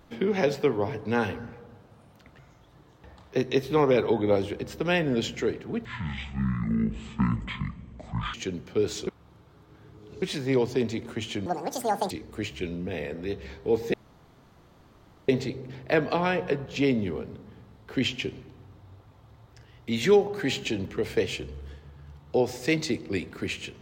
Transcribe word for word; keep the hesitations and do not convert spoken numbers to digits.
Who has the right name? It, it's not about organised. It's the man in the street. Which is the authentic Christian person? Which is the authentic Christian woman? Which is the authentic Christian man? The authentic. Am I a genuine Christian? Is your Christian profession authentically Christian?